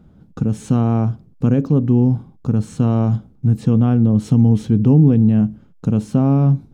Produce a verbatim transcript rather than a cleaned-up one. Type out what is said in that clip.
краса перекладу, краса національного самоусвідомлення, краса